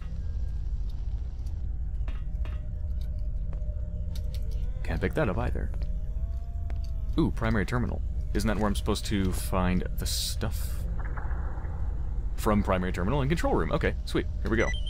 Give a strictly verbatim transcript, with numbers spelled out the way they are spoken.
Can't pick that up either. Ooh, primary terminal. Isn't that where I'm supposed to find the stuff? From primary terminal and control room. Okay, sweet. Here we go.